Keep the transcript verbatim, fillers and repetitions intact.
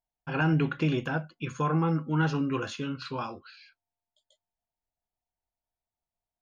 gran ductilitat i formen unes ondulacions suaus.